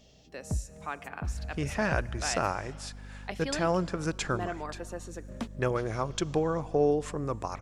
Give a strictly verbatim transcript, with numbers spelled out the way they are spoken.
this podcast episode. He had, besides, the talent like of the termite, knowing how to bore a hole from the bottom